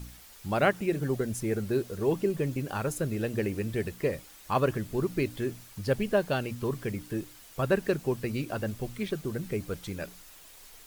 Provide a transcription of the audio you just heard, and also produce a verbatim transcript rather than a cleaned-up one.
மராட்டியர்களுடன் சேர்ந்து ரோஹில்கண்டின் அரச நிலங்களை வென்றெடுக்க அவர்கள் பொறுப்பேற்று ஜபிதா கானை தோற்கடித்து பதர்கர் கோட்டையை அதன் பொக்கிஷத்துடன் கைப்பற்றினர்.